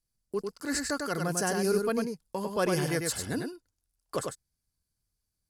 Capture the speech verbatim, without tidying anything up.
उत्कृष्ट कर्मचारीहरू पनि अपरिहार्य छैनन्? कस्तो